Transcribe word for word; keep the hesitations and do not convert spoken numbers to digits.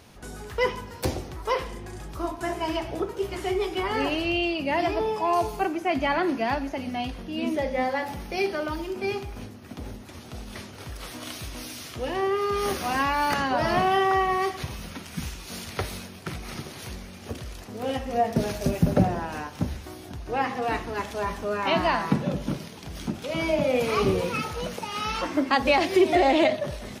Wih, wih, koper kayak Uti katanya gak? Ih, gak dapet koper, bisa jalan gak? Bisa dinaikin? Bisa jalan, Teh, tolongin Teh. Wah, wow, wah, wah, wah, wah, wah, wah, wah, wah, wah, wah. Ayo gak? Hati-hati Teh.